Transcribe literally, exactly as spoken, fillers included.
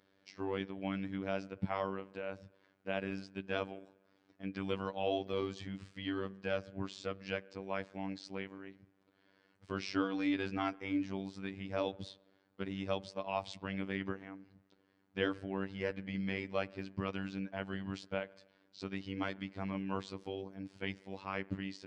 destroy the one who has the power of death, that is the devil, and deliver all those who fear of death were subject to lifelong slavery. For surely it is not angels that he helps, but he helps the offspring of Abraham. Therefore he had to be made like his brothers in every respect, so that he might become a merciful and faithful high priest